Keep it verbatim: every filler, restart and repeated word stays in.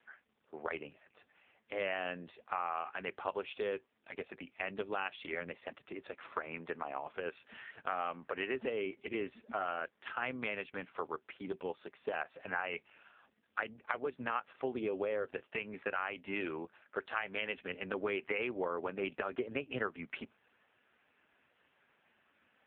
writing it. And uh, and they published it, I guess, at the end of last year, and they sent it to, it's like framed in my office. Um, but it is a it is uh, time management for repeatable success. And I, I I was not fully aware of the things that I do for time management in the way they were when they dug in and they interviewed people.